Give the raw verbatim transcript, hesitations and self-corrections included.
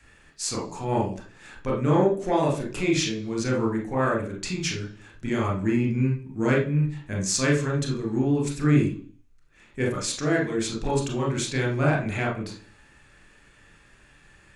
so-called, but no qualification was ever required of a teacher beyond reading, writing, and ciphering to the rule of three. If a straggler supposed to understand Latin happened